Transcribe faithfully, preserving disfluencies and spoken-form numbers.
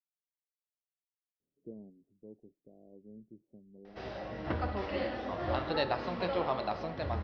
Storm's vocal style ranges from melodic. 아까 저기 어, 안전에 낙성 때 쪽 가면 낙성 때만